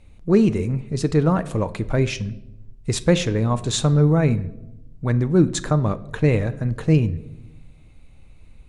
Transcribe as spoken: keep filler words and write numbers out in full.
Weeding is a delightful occupation, especially after summer rain, when the roots come up clear and clean.